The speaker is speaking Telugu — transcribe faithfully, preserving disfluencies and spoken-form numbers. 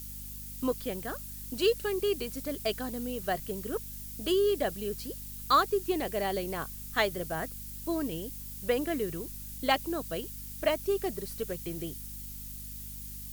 ముఖ్యంగా G twenty digital economy working group DEWG ఆతిథ్య నగరాలైన హైదరాబాద్, పుణె, బెంగళూరు, లక్నోపై ప్రత్యేక దృష్టి పెట్టింది.